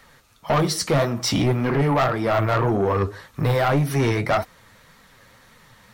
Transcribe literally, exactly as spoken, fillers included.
Oes gen ti unrhyw arian ar ôl neu ai fe gath